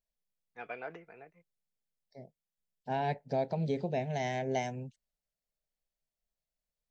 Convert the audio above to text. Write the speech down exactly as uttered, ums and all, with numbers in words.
À, bạn nói đi, bạn nói đi. À, rồi công việc của bạn là làm